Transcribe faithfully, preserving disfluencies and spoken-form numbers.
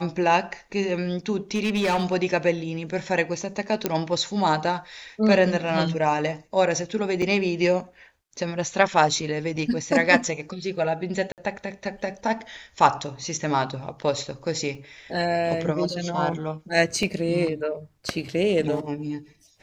pluck che mm, tu tiri via un po' di capellini per fare questa attaccatura un po' sfumata per Mm, mm, renderla mm. naturale. Ora, se tu lo vedi nei video, sembra strafacile, vedi queste ragazze che così con la pinzetta tac tac tac tac tac, fatto, sistemato, a posto, così. Ho Eh, provato a invece no, farlo. Eh, ci Mm, credo, ci credo. mamma mia.